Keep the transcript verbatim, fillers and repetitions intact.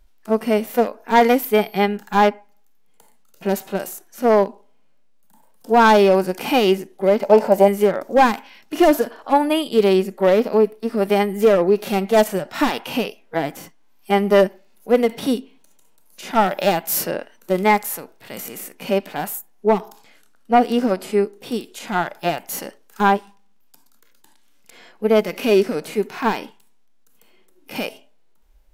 Okay, so I less than m I plus plus. So while the k is greater or equal than zero. Why? Because only it is greater or equal than zero, we can get the pi k, right? And uh, when the p chart at uh, the next place is k plus one, not equal to p chart at uh, I, we let k equal to pi k.